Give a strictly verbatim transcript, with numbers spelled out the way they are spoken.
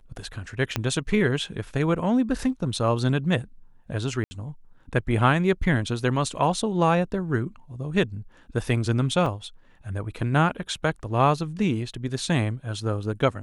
But this contradiction disappears if they would only bethink themselves and admit, as is reasonable, that behind the appearances there must also lie at their root, although hidden, the things in themselves, and that we cannot expect the laws of these to be the same as those that govern